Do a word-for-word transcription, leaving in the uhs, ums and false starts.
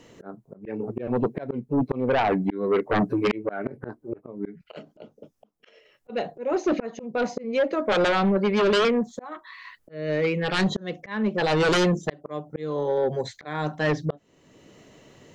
Abbiamo, abbiamo toccato il punto nevralgico per quanto mi riguarda. Vabbè, però se faccio un passo indietro, parlavamo di violenza, eh, in Arancia Meccanica la violenza è proprio mostrata e sbattuta